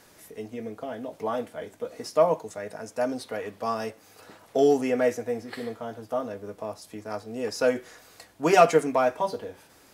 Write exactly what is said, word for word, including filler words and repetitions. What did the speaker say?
in humankind, not blind faith, but historical faith, as demonstrated by all the amazing things that humankind has done over the past few thousand years. So we are driven by a positive.